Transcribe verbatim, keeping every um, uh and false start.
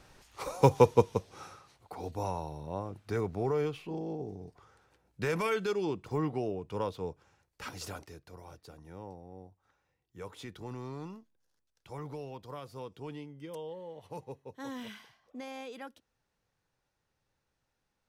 거봐, 내가 뭐라 했어. 내 말대로 돌고 돌아서 당신한테 돌아왔잖여. 역시 돈은 돌고 돌아서 돈인겨. 아, 네, 이렇게